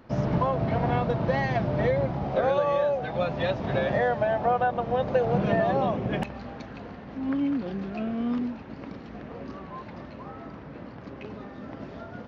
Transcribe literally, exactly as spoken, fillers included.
Smoke coming out of the dash, dude. There really oh. is. There was yesterday. Here, man, roll down the window. What the hell?